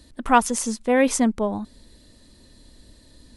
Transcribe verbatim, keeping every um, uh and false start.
The process is very simple.